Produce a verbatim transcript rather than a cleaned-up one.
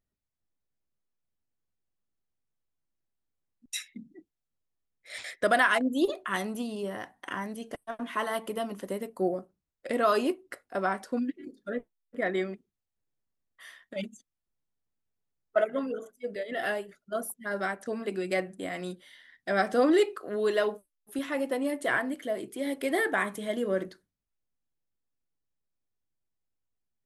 طب انا عندي عندي عندي كام حلقة كده من فتيات القوة. ايه رأيك ابعتهم لك تتفرجي عليهم؟ ماشي. اتفرجهم لأختي الجميلة. اي خلاص هبعتهم لك بجد يعني. ابعتهم لك، ولو في حاجة تانية انت عندك لو لقيتيها كده بعتيها لي برضه.